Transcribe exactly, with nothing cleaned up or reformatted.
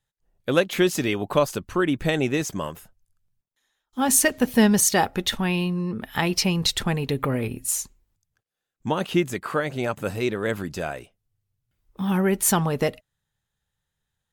Electricity will cost a pretty penny this month. I set the thermostat between eighteen to twenty degrees. My kids are cranking up the heater every day. I read somewhere that